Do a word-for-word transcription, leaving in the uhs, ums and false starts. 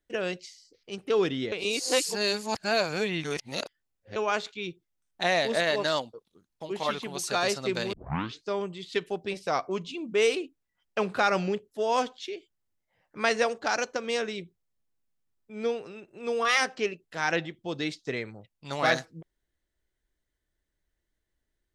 antes, em teoria. Isso é... Eu acho que... É, os, é, não, concordo com você pensando bem. Questão de, se for pensar, o Jinbei é um cara muito forte, mas é um cara também ali... Não, não é aquele cara de poder extremo. Não mas, é.